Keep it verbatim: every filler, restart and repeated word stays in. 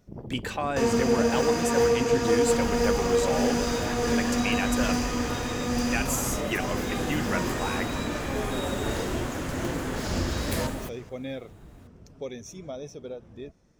because there were elements that were introduced that were never resolved. Like, to me, that's a, that's, you know, a huge red flag. A disponer por encima de ese, de